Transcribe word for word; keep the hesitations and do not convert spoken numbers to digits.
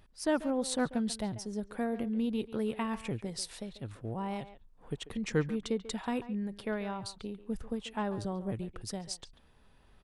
Several circumstances occurred immediately after this fit of Wyatt, which contributed to heighten the curiosity with which I was already possessed.